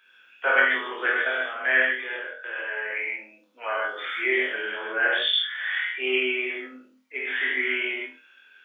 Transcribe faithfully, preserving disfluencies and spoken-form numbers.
Também tudo relativamente à América, em, no ano a seguir, em dois mil e dez, e, e decidi